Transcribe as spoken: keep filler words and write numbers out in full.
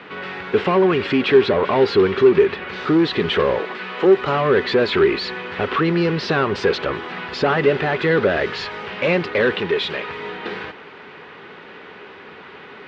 The following features are also included: cruise control, full power accessories, a premium sound system, side impact airbags, and air conditioning.